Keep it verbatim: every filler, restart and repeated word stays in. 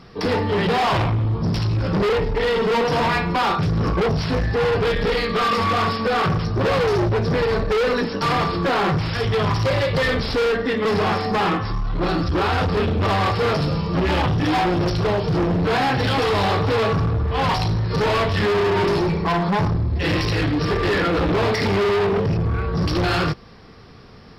Op z'n poort heen van de kasta. Wow, het wereldbeeld is afstand. Ik heb shirt in mijn wasmand. Want buiten water, ja, die hebben het nog doen weinig gelaten. Fuck you, aha. Ik heb ze eerder nog genoeg.